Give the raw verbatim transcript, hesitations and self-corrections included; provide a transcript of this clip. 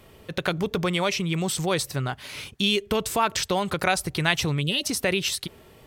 это как будто бы не очень ему свойственно. И тот факт, что он как раз-таки начал менять исторически